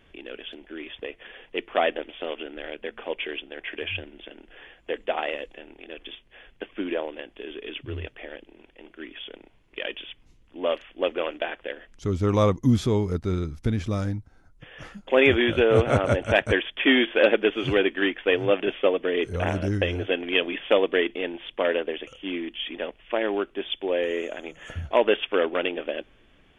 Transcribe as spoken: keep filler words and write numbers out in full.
you notice in Greece. They they pride themselves in their their cultures and their traditions and their diet, and you know, just the food element is, is really apparent in, in Greece. And yeah, I just love love going back there. So is there a lot of ouzo at the finish line? Plenty of ouzo. Um, in fact, there's two. Uh, this is where the Greeks, they love to celebrate yeah, uh, do, things, yeah. and you know, we celebrate in Sparta. There's a huge, you know, firework display. I mean, all this for a running event.